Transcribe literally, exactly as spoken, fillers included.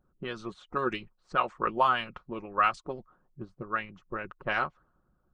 He is a sturdy, self-reliant little rascal, is the range-bred calf.